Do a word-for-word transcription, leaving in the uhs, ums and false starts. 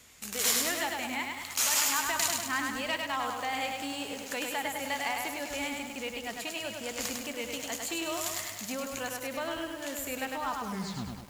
मिल जाते हैं। बट यहाँ पे आपको ध्यान ये रखना होता है कि कई सारे सेलर ऐसे भी होते हैं जिनकी रेटिंग अच्छी नहीं होती है, तो जिनकी रेटिंग अच्छी हो, जो ट्रस्टेबल सेलर हो, आप